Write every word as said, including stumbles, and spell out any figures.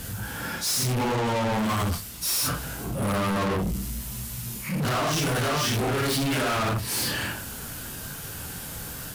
symbolom uh, ďalších a ďalších obetí a